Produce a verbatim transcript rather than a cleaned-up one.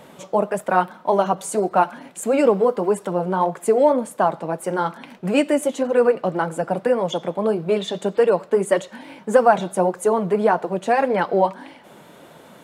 оркестра Олега Псюка. Свою роботу виставив на аукціон. Стартова ціна – дві тисячі гривень, однак за картину вже пропонують більше чотирьох тисяч. Завершиться аукціон дев'ятого червня о